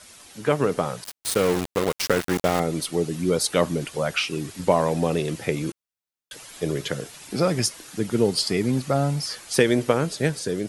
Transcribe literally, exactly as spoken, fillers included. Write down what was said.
government bonds. So what treasury bonds where the U S government will actually borrow money and pay you in return. Is that like a, the good old savings bonds? Savings bonds, yeah, savings